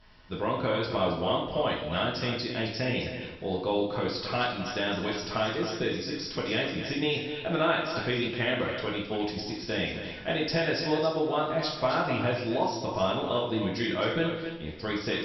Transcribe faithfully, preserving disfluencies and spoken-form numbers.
The Broncos by one point, nineteen to eighteen, while the Gold Coast Titans down the West Tigers thirty-six twenty-eight in Sydney, and the Knights defeating Canberra twenty-four to sixteen. And in tennis, world number one Ash Barty has lost the final of the Madrid Open in three sets